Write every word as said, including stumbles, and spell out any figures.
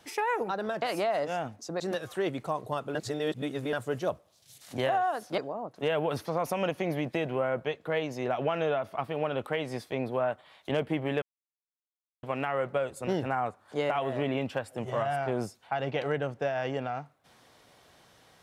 show. I'd imagine. Yeah, yeah. It's a bit... Imagine that the three of you can't quite believe you've been out for a job. Yeah. Yeah, it was. Yeah, what, some of the things we did were a bit crazy. Like, one of the, I think one of the craziest things were, you know, people who live on narrow boats on mm. the canals. Yeah. That was really interesting for yeah. us, because... How they get rid of their, you know...